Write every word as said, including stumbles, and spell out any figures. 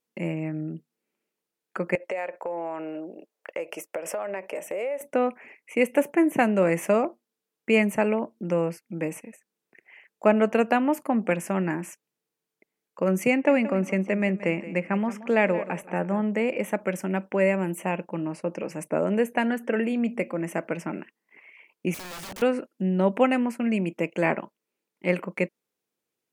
eh, coquetear con X persona que hace esto. Si estás pensando eso, piénsalo dos veces. Cuando tratamos con personas, consciente o inconscientemente, dejamos claro hasta dónde esa persona puede avanzar con nosotros, hasta dónde está nuestro límite con esa persona. Y si nosotros no ponemos un límite claro, el coqueteo